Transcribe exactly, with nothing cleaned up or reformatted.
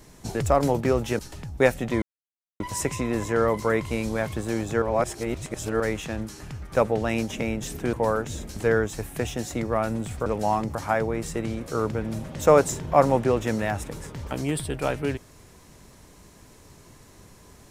It's automobile gym. We have to do sixty to zero braking. We have to do zero acceleration, double lane change through the course. There's efficiency runs for the long, for highway, city, urban. So it's automobile gymnastics. I'm used to drive really